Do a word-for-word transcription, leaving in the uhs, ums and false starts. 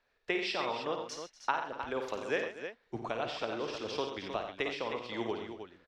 תשע העונות עד לפלייאוף הזה, הוא קלה שלוש שלשות בלבד, תשע עונות יורוליג.